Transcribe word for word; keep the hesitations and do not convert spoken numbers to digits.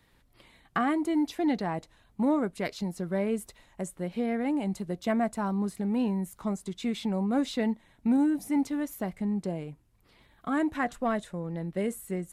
And in Trinidad, more objections are raised as the hearing into the Jamaat al-Muslimin's constitutional motion moves into a second day. I'm Pat Whitehorn, and this is